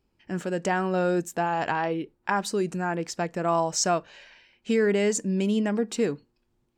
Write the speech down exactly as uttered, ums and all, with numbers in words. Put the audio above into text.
and for the downloads that I absolutely did not expect at all. So here it is, mini number two.